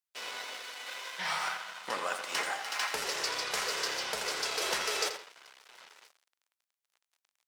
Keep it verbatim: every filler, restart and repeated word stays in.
We're left here.